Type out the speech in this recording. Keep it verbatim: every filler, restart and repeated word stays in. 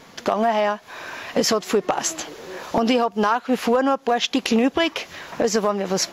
gegangen heuer. Es hat viel gepasst. Und ich habe nach wie vor noch ein paar Stückchen übrig. Also wenn wir was